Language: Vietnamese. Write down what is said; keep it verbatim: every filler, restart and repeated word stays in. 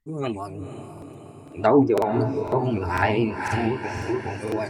Đúng là mình đấu cho ông ông lại xong cuối cùng cuối cùng tôi quay